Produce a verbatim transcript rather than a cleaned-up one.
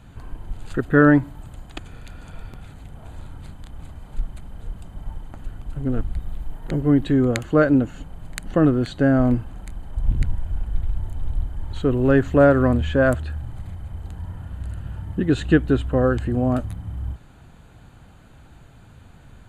preparing. I'm gonna I'm going to uh, flatten the front of this down so it'll lay flatter on the shaft. You can skip this part if you want.